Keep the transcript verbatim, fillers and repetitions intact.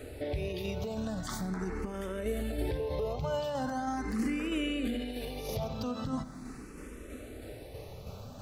පීදන සඳ පායන ඔබම රාත්‍රී සතුටු